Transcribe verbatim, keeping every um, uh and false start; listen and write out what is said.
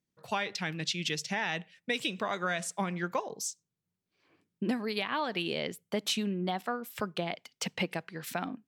quiet time that you just had, making progress on your goals. The reality is that you never forget to pick up your phone.